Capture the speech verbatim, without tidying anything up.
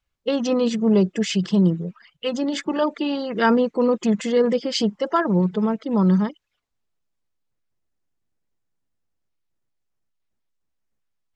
এই জিনিসগুলো একটু শিখে নিব। এই জিনিসগুলোও কি আমি কোনো টিউটোরিয়াল দেখে শিখতে পারবো? তোমার কি মনে হয়?